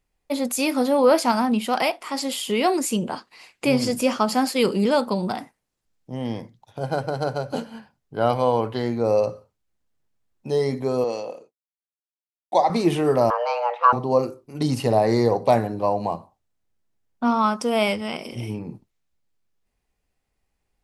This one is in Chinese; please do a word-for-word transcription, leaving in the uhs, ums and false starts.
电视机，可是我又想到你说，哎，它是实用性的，电视嗯机好像是有娱乐功能。嗯，然后这个那个挂壁式的，差不多立起来也有半人高嘛。啊，对对对，嗯，